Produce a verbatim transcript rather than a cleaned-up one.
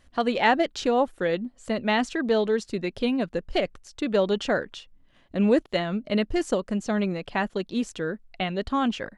how the abbot Ceolfrid sent master builders to the king of the Picts to build a church, and with them an epistle concerning the Catholic Easter and the tonsure.